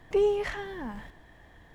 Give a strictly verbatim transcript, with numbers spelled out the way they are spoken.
ดีค่ะ